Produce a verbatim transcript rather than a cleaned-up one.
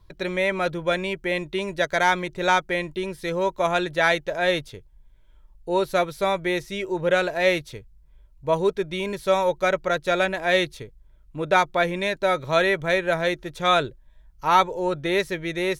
क्षेत्रमे मधुबनी पेन्टिङ्ग जकरा मिथिला पेन्टिङ्ग सेहो कहल जाइत अछि, ओ सबसँ बेसी उभरल अछि, बहुत दिनसँ ओकर प्रचलन अछि, मुदा पहिने तऽ घरे भरि रहैत छल, आब ओ देश विदेश